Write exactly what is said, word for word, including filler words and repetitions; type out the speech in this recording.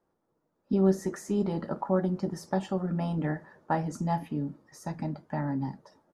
He was succeeded, according to the special remainder, by his nephew, the second Baronet.